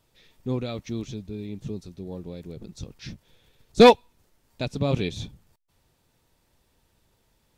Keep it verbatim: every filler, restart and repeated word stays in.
no doubt due to the influence of the World Wide Web and such. So, that's about it.